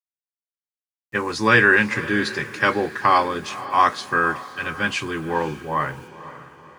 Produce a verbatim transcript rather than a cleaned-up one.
It was later introduced at Keble College, Oxford, and eventually worldwide.